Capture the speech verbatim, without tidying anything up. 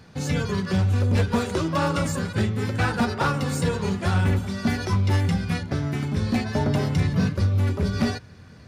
Seu lugar, depois do balanço feito, cada par no seu lugar.